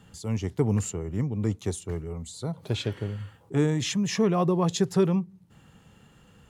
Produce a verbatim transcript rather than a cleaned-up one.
Öncelikle bunu söyleyeyim. Bunu da ilk kez söylüyorum size. Teşekkür ederim. Ee, şimdi şöyle Adabahçe Tarım